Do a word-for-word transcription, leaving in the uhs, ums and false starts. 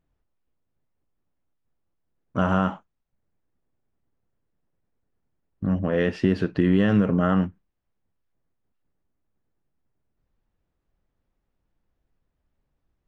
Ajá. No juegues, sí, eso estoy viendo, hermano.